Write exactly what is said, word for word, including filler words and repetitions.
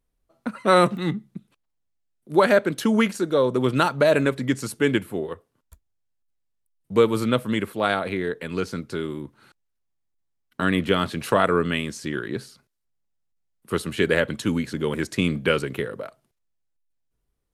Um, what happened two weeks ago that was not bad enough to get suspended for, but it was enough for me to fly out here and listen to Ernie Johnson try to remain serious for some shit that happened two weeks ago and his team doesn't care about.